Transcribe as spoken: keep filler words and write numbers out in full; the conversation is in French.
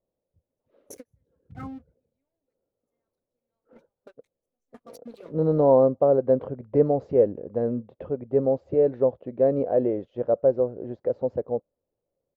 Non, non, non, on parle d'un truc démentiel. D'un truc démentiel, genre tu gagnes, allez, j'irai pas en- jusqu'à cent cinquante.